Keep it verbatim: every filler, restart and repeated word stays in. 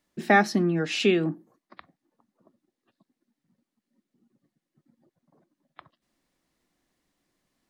Fasten your shoe.